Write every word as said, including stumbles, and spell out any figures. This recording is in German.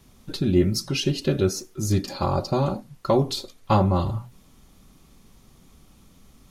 Lebensgeschichte des Siddhartha Gautama.